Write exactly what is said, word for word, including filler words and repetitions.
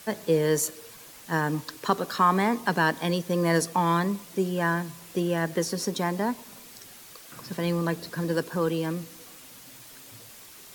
is um, public comment about anything that is on the, uh, the uh, business agenda. So if anyone would like to come to the podium